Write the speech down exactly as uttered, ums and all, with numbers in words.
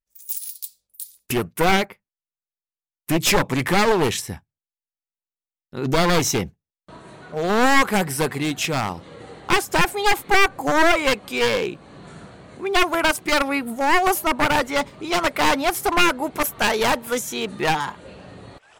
Пятак? Ты чё, прикалываешься? Давай семь. О, как закричал. Оставь меня в покое, Кей. У меня вырос первый волос на бороде, и я наконец-то могу постоять за себя.